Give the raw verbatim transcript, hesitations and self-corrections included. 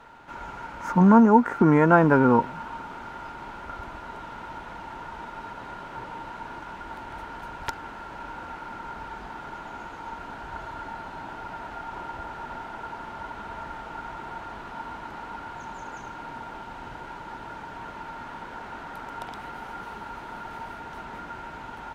そんなに大きく見えないんだけど。